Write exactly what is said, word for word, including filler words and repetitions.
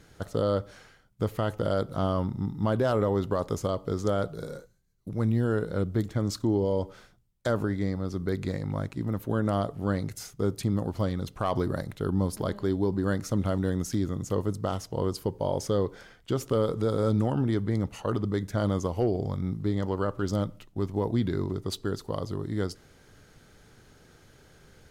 Uh, the fact that um, my dad had always brought this up is that uh, when you're at a Big Ten school, every game is a big game. Like, even if we're not ranked, the team that we're playing is probably ranked, or most likely will be ranked sometime during the season. So if it's basketball, if it's football. So just the, the enormity of being a part of the Big Ten as a whole and being able to represent with what we do with the Spirit Squads or what you guys